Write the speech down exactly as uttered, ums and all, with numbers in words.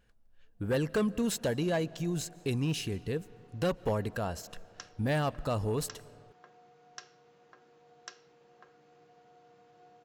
Welcome to study I cues initiative the podcast. मैं आपका host